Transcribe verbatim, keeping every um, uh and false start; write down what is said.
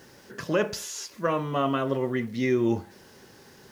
Clips from uh, my little review